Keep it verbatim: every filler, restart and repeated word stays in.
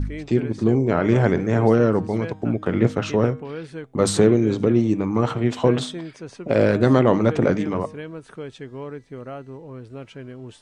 كتير بتلومني عليها لأنها هواية ربما تكون مكلفة شوية، بس هي بالنسبة لي دمها خفيف خالص. آه، جمع العملات القديمة بقى.